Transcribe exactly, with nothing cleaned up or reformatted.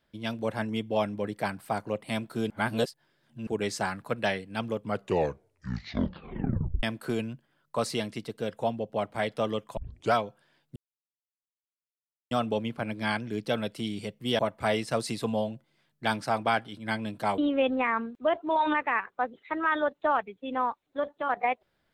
ยังบ่ทันมีบอนบริการฝากรถแฮมคืนมาเงินผู้โดยสารคนใดนำรถมาจอดอยู่แฮมคืนก็เสี่ยงที่จะเกิดความบ่ปลอดภัยต่อรถของเจ้าย้อนบ่มีพนักงานหรือเจ้าหน้าที่เฮ็ดเวียกปลอดภัยยี่สิบสี่ชั่วโมงดังสร้างบ้านอีกนางหนึ่งเก่ามีเวรยามเบิดโมงแล้วก็คันว่ารถจอดจังซี่เนาะรถจอดได้